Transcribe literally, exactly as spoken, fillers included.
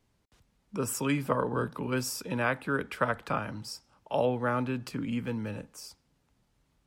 The sleeve artwork lists inaccurate track times, all rounded to even minutes.